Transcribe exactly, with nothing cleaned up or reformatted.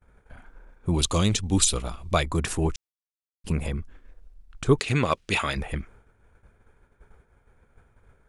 who was going to Bussorah by good fortune, him, took him up behind him.